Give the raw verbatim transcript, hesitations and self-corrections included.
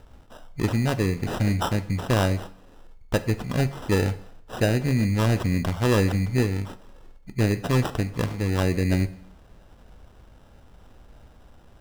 is another of the same striking size, but with an extra, guiding and rising into horizon hills that at first looked like the light of the night.